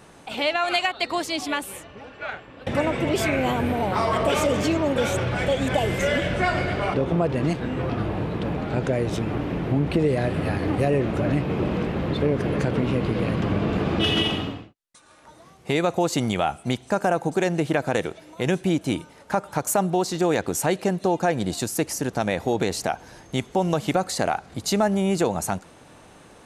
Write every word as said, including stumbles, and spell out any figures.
平和を願って行進します。この苦しみはもう私は十分ですと言いたいですね。どこまでね、核廃絶本気で や, や, やれるかね、それを確認しなきゃいけないと思います。平和行進にはみっかから国連で開かれる エヌピーティー 核拡散防止条約再検討会議に出席するため訪米した日本の被爆者らいちまんにん以上が参加。